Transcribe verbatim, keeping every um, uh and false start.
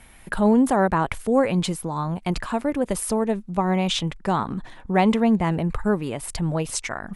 Cones are about four inches long and covered with a sort of varnish and gum, rendering them impervious to moisture.